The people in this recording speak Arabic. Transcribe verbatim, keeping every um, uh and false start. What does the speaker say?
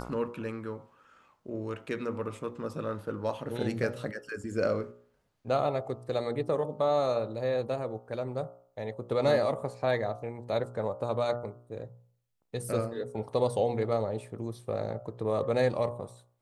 سنوركلينج و... وركبنا باراشوت مثلا في البحر، فدي كانت مم. حاجات لذيذة قوي. لا انا كنت لما جيت اروح بقى اللي هي دهب والكلام ده، يعني كنت بنقي اه. ارخص حاجه، عشان انت عارف كان وقتها بقى كنت لسه في اه. في مقتبس عمري بقى معيش فلوس، فكنت بقى بنقي الارخص.